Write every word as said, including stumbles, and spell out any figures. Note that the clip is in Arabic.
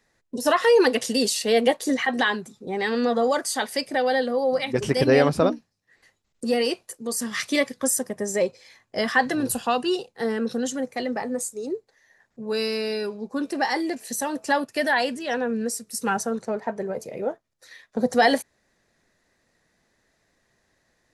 بصراحة هي ما جاتليش، هي جات لي لحد عندي، يعني انا ما دورتش على الفكرة ولا اللي هو وقعت جات لك قدامي هديه ولا مثلا؟ كده. يا ريت. بص هحكي لك القصة كانت ازاي. آه، حد من قول. صحابي، آه، ما كناش بنتكلم بقالنا سنين، و... وكنت بقلب في ساوند كلاود كده عادي، انا من الناس اللي بتسمع ساوند كلاود لحد دلوقتي، ايوه. فكنت بقلب